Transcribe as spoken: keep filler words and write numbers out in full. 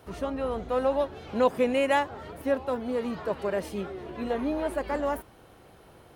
Son de odontólogo nos genera ciertos mieditos por allí y los niños acá lo hacen.